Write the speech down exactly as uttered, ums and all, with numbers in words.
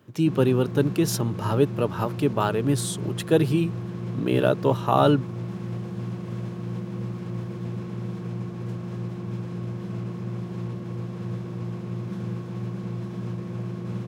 नीति परिवर्तन के संभावित प्रभाव के बारे में सोचकर ही मेरा तो हाल